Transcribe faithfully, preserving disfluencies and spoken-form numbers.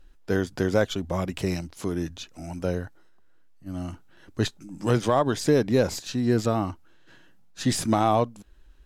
There's there's actually body cam footage on there, you know. But as Robert said, yes, she is. Uh, she smiled.